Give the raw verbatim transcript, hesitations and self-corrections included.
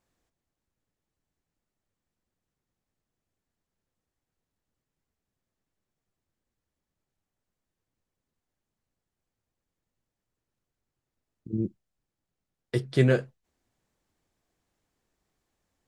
Mm, Es que no,